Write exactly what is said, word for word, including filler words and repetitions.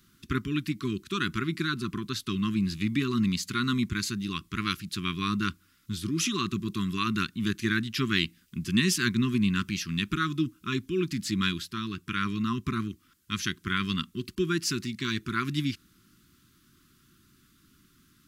Pre politikov, ktoré prvýkrát za protestov novín s vybielenými stranami presadila prvá Ficová vláda. Zrušila to potom vláda Ivety Radičovej. Dnes, ak noviny napíšu nepravdu, aj politici majú stále právo na opravu. Avšak právo na odpoveď sa týka aj pravdivých